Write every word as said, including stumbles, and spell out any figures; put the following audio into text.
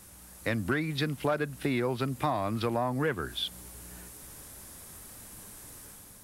and breeds in flooded fields and ponds along rivers.